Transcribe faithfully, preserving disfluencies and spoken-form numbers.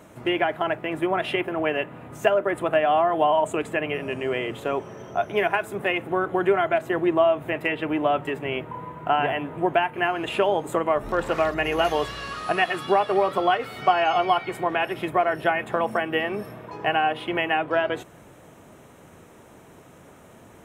big iconic things. We want to shape them in a way that celebrates what they are while also extending it into new age. So, uh, you know, have some faith. We're, we're doing our best here. We love Fantasia. We love Disney. Uh, yeah. And we're back now in the Shoal, sort of our first of our many levels. Annette has brought the world to life by uh, unlocking some more magic. She's brought our giant turtle friend in, and uh, she may now grab it.